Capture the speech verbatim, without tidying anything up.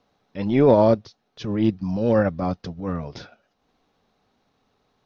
And you ought to read more about the world.